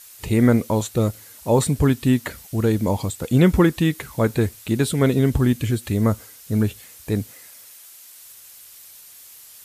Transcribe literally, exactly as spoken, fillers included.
Themen aus der Außenpolitik oder eben auch aus der Innenpolitik. Heute geht es um ein innenpolitisches Thema, nämlich den